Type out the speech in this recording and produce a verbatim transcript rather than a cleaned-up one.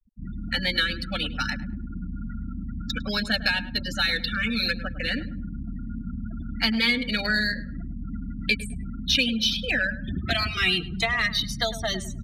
and the nine twenty-five. Once I've got the desired time, I'm going to click it in. And then in order, it's changed here, but on my dash, it still says